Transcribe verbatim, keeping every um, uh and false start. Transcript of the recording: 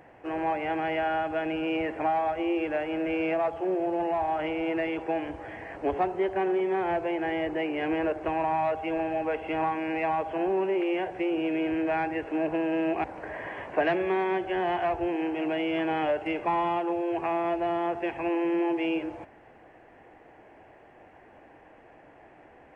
مريم يا بني إسرائيل إني رسول الله إليكم مصدقا لما بين يدي من التوراة ومبشرا برسول يأتي من بعد اسمه. فلما جاءهم بالبينات قالوا هذا سحر مبين.